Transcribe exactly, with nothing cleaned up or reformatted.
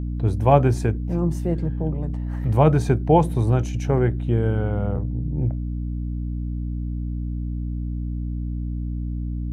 To je dvadeset... Imam svijetli pogled. dvadeset posto znači čovjek je